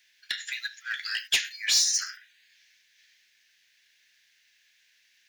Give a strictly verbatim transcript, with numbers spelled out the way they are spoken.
Philip Erline Junior's son.